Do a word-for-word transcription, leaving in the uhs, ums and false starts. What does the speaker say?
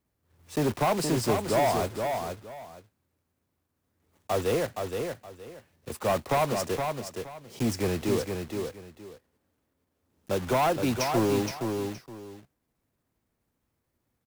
See, the promises, See, the promises of, God of God are there. Are there. Are there. If God promised God it, promised God it, promised He's going to do He's it. Gonna do it. Let God, Let be, God true, be true. true.